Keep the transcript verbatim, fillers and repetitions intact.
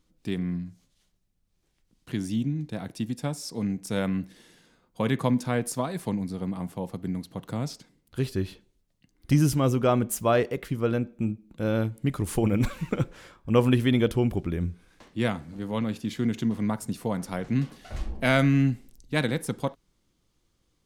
dem Präsiden der Aktivitas. Und ähm, heute kommt Teil zwei von unserem A M V-Verbindungspodcast. Richtig. Dieses Mal sogar mit zwei äquivalenten äh, Mikrofonen und hoffentlich weniger Tonproblemen. Ja, wir wollen euch die schöne Stimme von Max nicht vorenthalten. Ähm, ja, der letzte Podcast